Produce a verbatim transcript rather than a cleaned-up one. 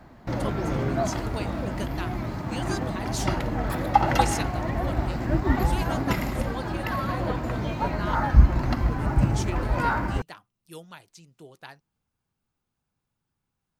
投入的机会会更大，你的这个盘势会相当的稳定。所以呢，当昨天来到过后的拉回，我们的确在低档有买进多单。